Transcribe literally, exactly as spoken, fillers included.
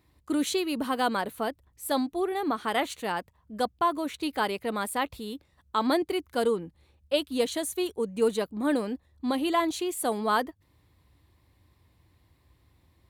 कृषी विभागामार्फत संपूर्ण महाराष्ट्रात गप्पागोष्टी कार्यक्रमासाठी आमंत्रित करून एक यशस्वी उद्योजक म्हणून महिलांशी संवाद